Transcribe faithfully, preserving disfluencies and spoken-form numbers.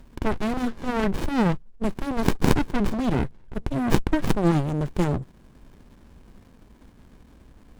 For Anna Howard Hill, the famous suffrage leader, appears personally in the film.